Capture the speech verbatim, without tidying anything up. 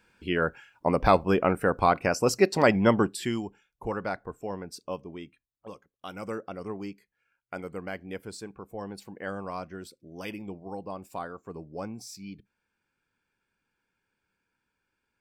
here on the Palpably Unfair podcast. Let's get to my number two quarterback performance of the week. Look, another another week, another magnificent performance from Aaron Rodgers, lighting the world on fire for the one seed